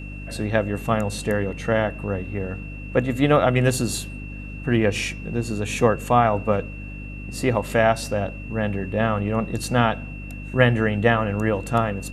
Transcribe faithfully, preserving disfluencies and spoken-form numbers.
So you have your final stereo track right here. But if you know, I mean, this is pretty a sh this is a short file, but you see how fast that rendered down. You don't. It's not rendering down in real time. It's